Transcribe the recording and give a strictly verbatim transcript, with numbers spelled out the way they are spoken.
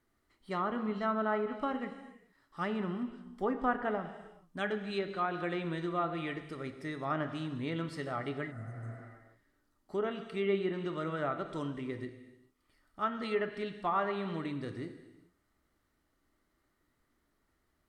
யாரும் இல்லாமலாயிருப்பார்கள். ஆயினும் போய் பார்க்கலாம். நடுங்கிய கால்களை மெதுவாக எடுத்து வைத்து வானதி மேலும் சில அடிகள் குரல் கீழே இருந்து வருவதாக தோன்றியது. அந்த இடத்தில் பாதையும் முடிந்தது.